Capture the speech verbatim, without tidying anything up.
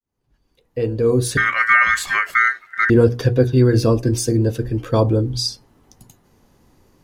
In those situations, they do not typically result in significant problems.